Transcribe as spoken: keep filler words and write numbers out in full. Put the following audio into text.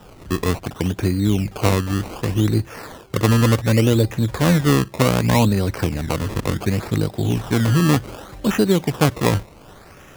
siku umtaji Swahili. Pamoja na tunaendelea, lakini tuanze kwa maoni ya Wakenya ambao wanatoka nchini Australia kuhusu umuhimu wa sheria kufuatwa